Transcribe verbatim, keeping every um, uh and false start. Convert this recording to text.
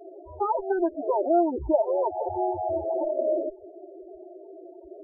Five minutes ago, holy shit.